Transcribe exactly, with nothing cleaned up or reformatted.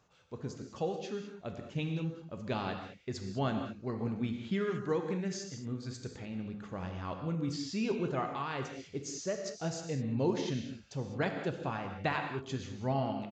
Because the culture of the kingdom of God is one where when we hear of brokenness, it moves us to pain and we cry out. When we see it with our eyes, it sets us in motion to rectify that which is wrong